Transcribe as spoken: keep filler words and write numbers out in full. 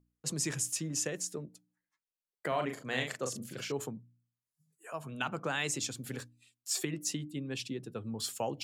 dass man sich ein Ziel setzt und gar nicht merkt, dass man vielleicht schon vom, ja, vom Nebengleis ist, dass man vielleicht zu viel Zeit investiert hat, dass man es falsch